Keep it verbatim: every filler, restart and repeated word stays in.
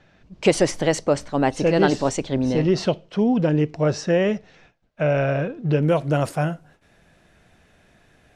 que ce stress post-traumatique-là dans les procès criminels? C'est surtout dans les procès euh, de meurtre d'enfants.